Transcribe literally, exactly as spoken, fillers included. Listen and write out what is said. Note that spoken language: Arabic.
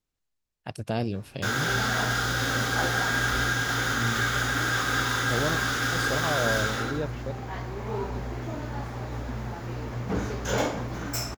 هتتعلم، فاهمني. هو انا الصراحه يعني ليا في شويه